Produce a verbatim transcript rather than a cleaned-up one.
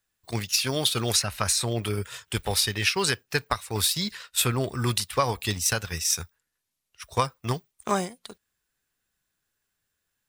convictions, selon sa façon de, de penser les choses et peut-être parfois aussi selon l'auditoire auquel il s'adresse. Je crois, non ? Ouais,